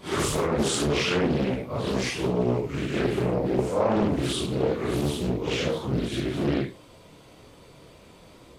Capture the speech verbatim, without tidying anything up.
форме соглашения о том, что предприятие Молдова Фарм будет создавать производственную площадку на территории